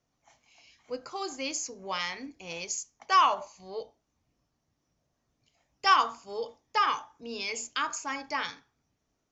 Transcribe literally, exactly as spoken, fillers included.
We call this one is 倒伏. 倒伏, 倒 means upside down.